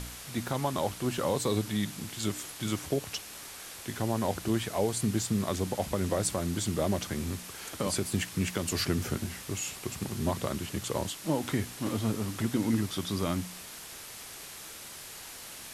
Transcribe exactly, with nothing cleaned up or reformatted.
die kann man auch durchaus, also die, diese, diese Frucht, die kann man auch durchaus ein bisschen, also auch bei den Weißweinen ein bisschen wärmer trinken. Ja. Das ist jetzt nicht, nicht ganz so schlimm, finde ich. Das, das macht eigentlich nichts aus. Oh, okay. Also Glück im Unglück sozusagen.